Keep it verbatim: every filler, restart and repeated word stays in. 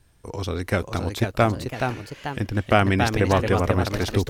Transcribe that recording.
osasi käyttää, mutta sitten tämä entinen pääministeri, valtiovarainministeri Stubb